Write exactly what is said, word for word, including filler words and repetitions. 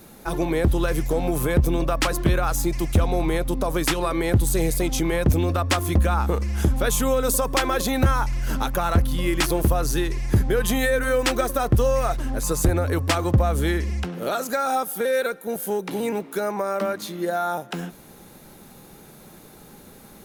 Argumento leve como o vento, não dá pra esperar. Sinto que é o momento, talvez eu lamento. Sem ressentimento, não dá pra ficar. Fecha o olho só pra imaginar a cara que eles vão fazer. Meu dinheiro eu não gasto à toa, essa cena eu pago pra ver. As garrafeiras com foguinho no camarote, ah.